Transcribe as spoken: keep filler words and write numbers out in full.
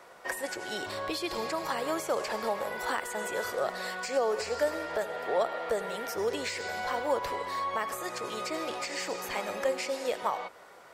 马克思主义必须同中华优秀传统文化相结合，只有植根本国本民族历史文化沃土，马克思主义真理之树才能根深叶茂。